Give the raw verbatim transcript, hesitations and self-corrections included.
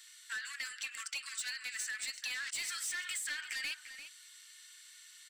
कालू ने उनकी मूर्ति को जल में विसर्जित किया। जिस उत्साह के साथ गणेश